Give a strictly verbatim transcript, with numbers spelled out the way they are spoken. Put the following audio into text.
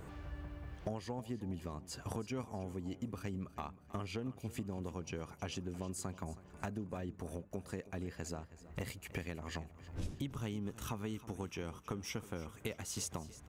En janvier deux mille vingt, Roger a envoyé Ibrahim A, un jeune confident de Roger âgé de vingt-cinq ans, à Dubaï pour rencontrer Ali Reza et récupérer l'argent. Ibrahim travaillait pour Roger comme chauffeur et assistant.